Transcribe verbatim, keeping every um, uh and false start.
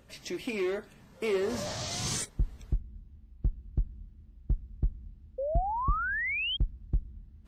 to hear is